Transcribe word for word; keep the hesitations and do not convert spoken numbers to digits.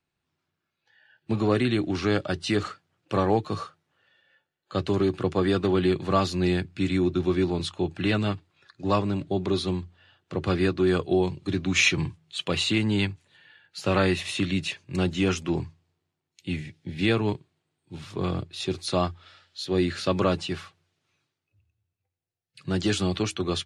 Мы говорили уже о тех пророках, которые проповедовали в разные периоды вавилонского плена, главным образом проповедуя о грядущем спасении, стараясь вселить надежду и веру в сердца своих собратьев, надежда на то, что Господь